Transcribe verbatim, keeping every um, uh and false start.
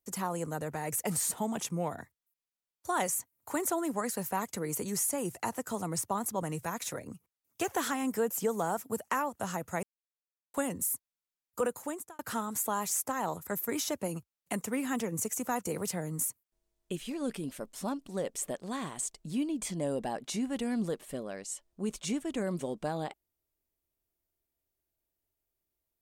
Italian leather bags, and so much more. Plus, Quince only works with factories that use safe, ethical, and responsible manufacturing. Get the high-end goods you'll love without the high price. Quince. Go to quince.com slash style for free shipping and three sixty-five day returns. If you're looking for plump lips that last, you need to know about Juvederm lip fillers. With Juvederm Volbella